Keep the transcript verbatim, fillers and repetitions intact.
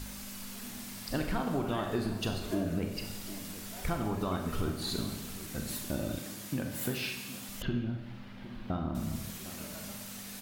And a carnivore diet isn't just all meat. Carnivore diet includes um, it's, uh, you know, fish, tuna, um,